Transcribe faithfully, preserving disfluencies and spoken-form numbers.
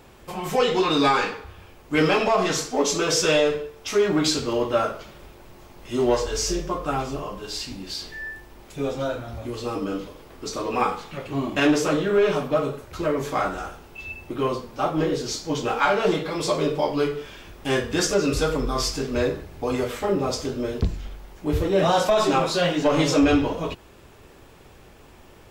Before you go to the line, remember his spokesman said three weeks ago that he was a sympathizer of the C D C. He was not a member. He was not a member, Mister Lamar. Okay. Mm. And Mister Ure have got to clarify that, because that man is a spokesman. Either he comes up in public and distances himself from that statement, or he affirms that statement with a yes. Well, as far as you're concerned, he's, he's a member. Okay.